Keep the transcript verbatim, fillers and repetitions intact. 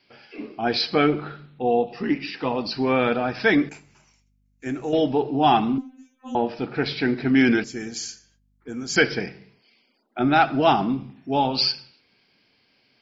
I spoke or preached God's word, I think, in all but one of the Christian communities in the city. And that one was